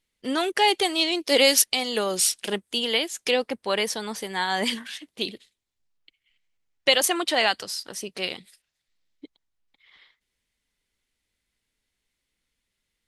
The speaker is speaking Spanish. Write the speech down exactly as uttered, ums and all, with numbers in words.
Nunca he tenido interés en los reptiles, creo que por eso no sé nada de los reptiles. Pero sé mucho de gatos, así que